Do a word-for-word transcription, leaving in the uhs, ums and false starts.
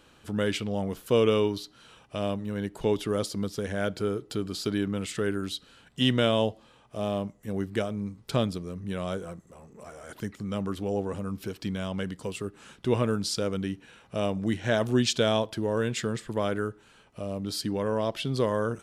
information along with photos, um, you know, any quotes or estimates they had to, to the city administrator's email. Um, you know, we've gotten tons of them. You know, I, I, I think the number is well over one hundred fifty now, maybe closer to one hundred seventy. Um, we have reached out to our insurance provider um, to see what our options are.